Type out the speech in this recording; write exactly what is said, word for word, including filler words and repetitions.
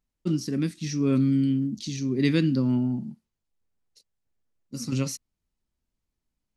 c'est la meuf qui joue, euh, qui joue Eleven dans, dans Stranger Things.